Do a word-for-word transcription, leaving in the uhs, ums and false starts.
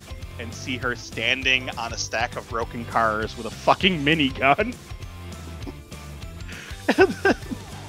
and see her standing on a stack of broken cars with a fucking minigun. And then